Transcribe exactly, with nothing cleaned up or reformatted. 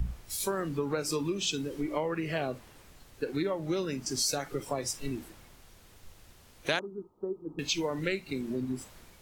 firm the resolution that we already have, that we are willing to sacrifice anything. That is a statement that you are making when you